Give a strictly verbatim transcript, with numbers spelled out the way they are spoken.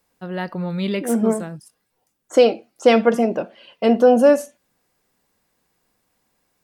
Habla como mil excusas. Uh-huh. Sí, cien por ciento. Entonces,